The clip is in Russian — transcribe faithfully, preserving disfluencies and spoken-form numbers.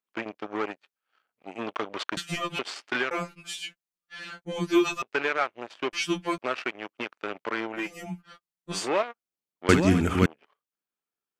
принято говорить, ну, как бы сказать, с толерантностью. Вот эта толерантность общества по отношению к некоторым проявлениям зла в отдельных людях